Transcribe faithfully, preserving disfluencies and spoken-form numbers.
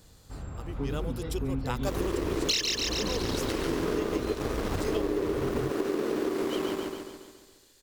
আমি মেরামতের জন্য টাকা খরচ করেছি, কোনো মিস্ত্রি